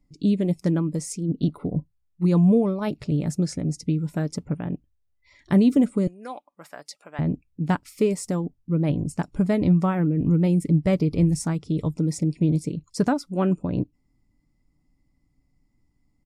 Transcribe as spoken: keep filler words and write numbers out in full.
even if the numbers seem equal. We are more likely as Muslims to be referred to prevent. And even if we're not referred to prevent, that fear still remains. That prevent environment remains embedded in the psyche of the Muslim community. So that's one point.